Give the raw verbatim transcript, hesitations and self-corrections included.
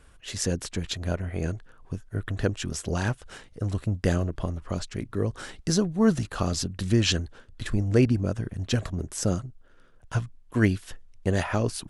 she said, stretching out her hand with her contemptuous laugh and looking down upon the prostrate girl, is a worthy cause of division between lady mother and gentleman's son, of grief in a house